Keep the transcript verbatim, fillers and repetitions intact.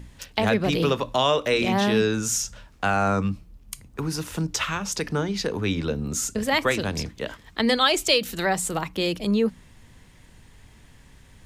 Everybody. You had people of all ages. Yeah. Um, it was a fantastic night at Whelan's. It was excellent. Great venue, yeah. And then I stayed for the rest of that gig, and you